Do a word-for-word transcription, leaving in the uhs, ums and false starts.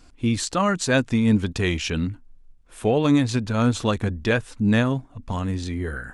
He starts at the invitation, falling as it does like a death knell upon his ear.